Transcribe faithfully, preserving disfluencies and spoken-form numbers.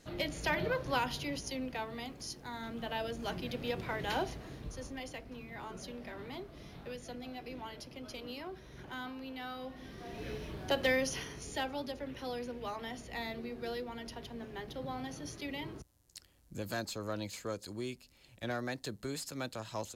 It started with last year's student government um, that I was lucky to be a part of. So this is my second year on student government. It was something that we wanted to continue. Um, we know that there's several different pillars of wellness, and we really want to touch on the mental wellness of students. The events are running throughout the week and are meant to boost the mental health